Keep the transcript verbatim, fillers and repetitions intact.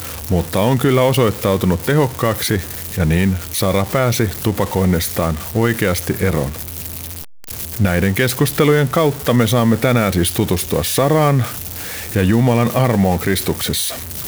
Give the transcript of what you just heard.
mutta on kyllä osoittautunut tehokkaaksi ja niin Sara pääsi tupakoinnistaan oikeasti eroon. Näiden keskustelujen kautta me saamme tänään siis tutustua Saraan ja Jumalan armoon Kristuksessa.